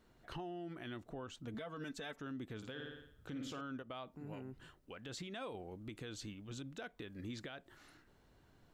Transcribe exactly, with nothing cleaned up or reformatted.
home, and of course the government's after him because they're concerned about, mm-hmm. well, what does he know? Because he was abducted, and he's got